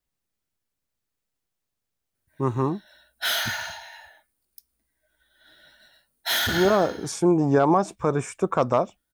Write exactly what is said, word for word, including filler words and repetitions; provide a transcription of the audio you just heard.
Hı hı. Ya şimdi yamaç paraşütü kadar.